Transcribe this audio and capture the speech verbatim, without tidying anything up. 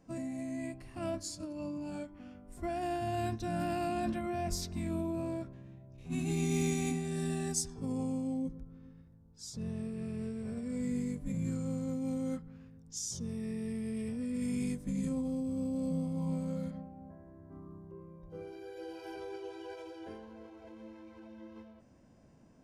holy counselor, friend and rescuer, he is hope, Savior, Savior.